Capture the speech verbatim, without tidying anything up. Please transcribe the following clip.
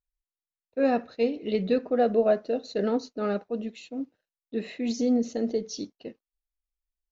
Peu après, les deux collaborateurs se lancent dans la production de fuchsine synthétique.